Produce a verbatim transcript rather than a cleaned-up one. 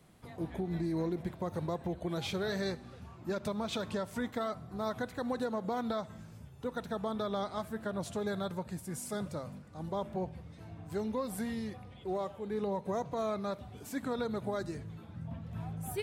ukumbi wa Olympic Park ambapo kuna sherehe ya tamasha ya Kiafrika, na katika moja ya mabanda tuko katika banda la African Australian Advocacy Center ambapo viongozi wa kundi hilo wako hapa. Na siku ile imekuaje?